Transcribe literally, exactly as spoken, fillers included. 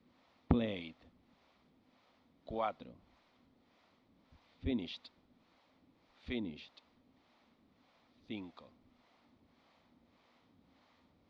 played, cuatro, finished, finished, cinco.